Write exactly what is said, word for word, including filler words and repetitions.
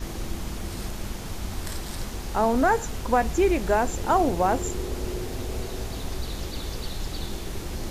А у нас в квартире газ, а у вас?